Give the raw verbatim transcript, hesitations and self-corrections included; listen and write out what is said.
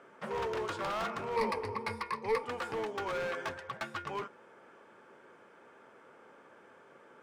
fowó ṣàánú ó tún fowó ẹ̀.